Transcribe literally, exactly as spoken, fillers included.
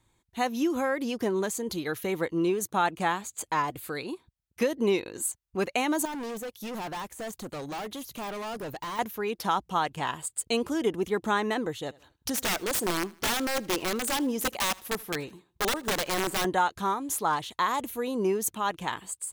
Have you heard you can listen to your favorite news podcasts ad-free? Good news. With Amazon Music, you have access to the largest catalog of ad-free top podcasts included with your Prime membership. To start listening, download the Amazon Music app for free or go to amazon.com slash ad-free news podcasts.